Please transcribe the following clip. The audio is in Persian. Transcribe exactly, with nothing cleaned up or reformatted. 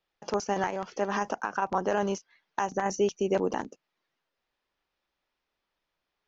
توسعه نیافته و حتی عقب مانده را نیز از نزدیک دیده بودند.